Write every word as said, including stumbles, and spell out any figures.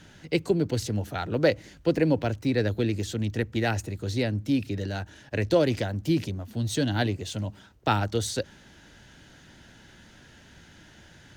E come possiamo farlo? Beh, potremmo partire da quelli che sono i tre pilastri così antichi della retorica, antichi ma funzionali, che sono pathos,